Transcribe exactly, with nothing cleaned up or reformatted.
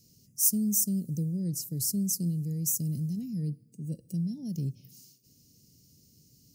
Soon, soon, the words for soon, soon, and very soon, and then I heard the, the melody.